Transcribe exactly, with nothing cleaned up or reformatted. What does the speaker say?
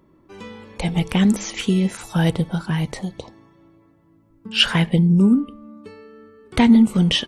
der mir ganz viel Freude bereitet. Schreibe nun deinen Wunsch